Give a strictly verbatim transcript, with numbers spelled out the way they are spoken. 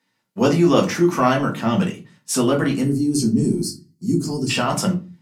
Whether you love true crime or comedy, celebrity interviews or news, you call the shots on